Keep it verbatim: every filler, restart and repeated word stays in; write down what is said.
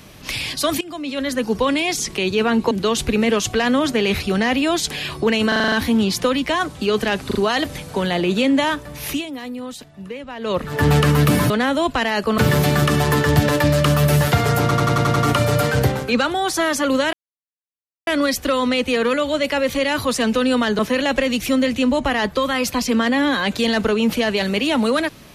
Son cinco millones de cupones que llevan con dos primeros planos de legionarios, una imagen histórica y otra actual con la leyenda cien años de valor. Donado para conocer. Y vamos a saludar a nuestro meteorólogo de cabecera, José Antonio Maldonado, la predicción del tiempo para toda esta semana aquí en la provincia de Almería. Muy buenas